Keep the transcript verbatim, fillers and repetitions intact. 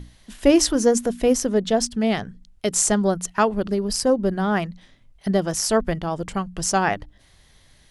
Face was as the face of a just man. Its semblance outwardly was so benign, and of a serpent all the trunk beside.